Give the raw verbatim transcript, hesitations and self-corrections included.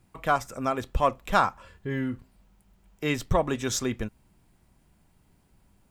podcast, and that is Podcat, who is probably just sleeping.